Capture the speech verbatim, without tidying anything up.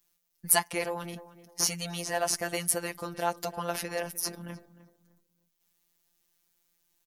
Zaccheroni si dimise alla scadenza del contratto con la federazione.